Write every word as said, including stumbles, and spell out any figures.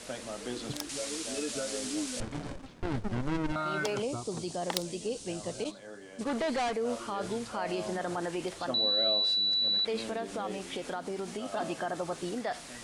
ಈ ವೇಳೆ ಸುದ್ದಿಗಾರರೊಂದಿಗೆ ವೆಂಕಟೇಶ್ ಗುಡ್ಡೆಗಾಡು ಹಾಗೂ ಹಾಡಿಯ ಜನರ ಮನವಿಗೆ ಸ್ಪಂದಿಸಿದ ಸಿದ್ದೇಶ್ವರ ಸ್ವಾಮಿ ಕ್ಷೇತ್ರಾಭಿವೃದ್ಧಿ ಪ್ರಾಧಿಕಾರದ ವತಿಯಿಂದ